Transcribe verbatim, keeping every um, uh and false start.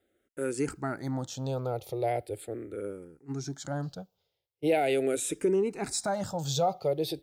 uh, zichtbaar emotioneel na het verlaten van de onderzoeksruimte. Ja, jongens, ze kunnen niet echt stijgen of zakken. Dus het